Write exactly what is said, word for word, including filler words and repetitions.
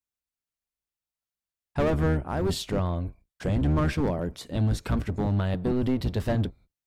However, I was strong, trained in martial arts, and was comfortable in my ability to defend